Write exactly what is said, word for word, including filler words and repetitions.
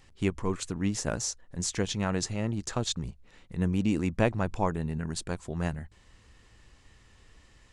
He approached the recess, and stretching out his hand, he touched me, and immediately begged my pardon in a respectful manner.